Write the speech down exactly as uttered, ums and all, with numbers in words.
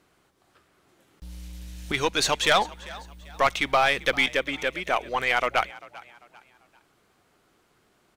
We hope this helps you out. Brought to you by w w w dot one a auto dot com.